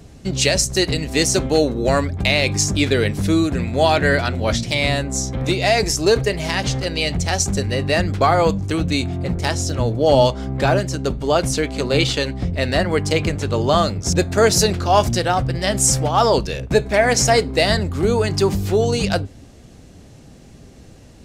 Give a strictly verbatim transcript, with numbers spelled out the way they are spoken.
Ingested invisible warm eggs, either in food and water, unwashed hands. The eggs lived and hatched in the intestine. They then burrowed through the intestinal wall, got into the blood circulation, and then were taken to the lungs. The person coughed it up and then swallowed it. The parasite then grew into fully a